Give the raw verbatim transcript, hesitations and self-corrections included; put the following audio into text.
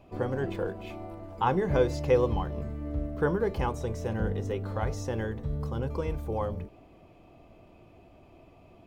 Perimeter Church. I'm your host, Caleb Martin. Perimeter Counseling Center is a Christ-centered, clinically informed